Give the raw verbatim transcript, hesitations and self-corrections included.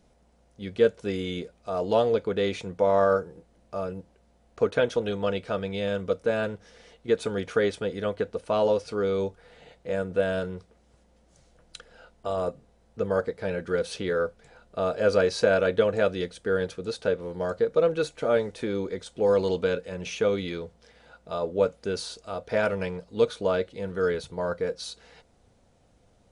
you get the uh, long liquidation bar, uh, potential new money coming in, but then you get some retracement, you don't get the follow through, and then uh, the market kind of drifts here. Uh, as I said, I don't have the experience with this type of a market, but I'm just trying to explore a little bit and show you uh, what this uh, patterning looks like in various markets.